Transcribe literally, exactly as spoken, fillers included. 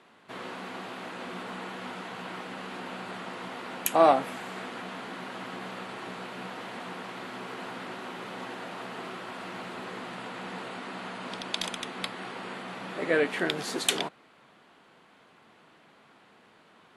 Ó. I gotta turn the system on.